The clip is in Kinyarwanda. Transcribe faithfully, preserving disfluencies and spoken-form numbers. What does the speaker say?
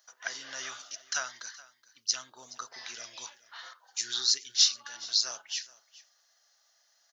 ari nayo itanga ibyangombwa kugira ngo byuzuze inshingano zabyo.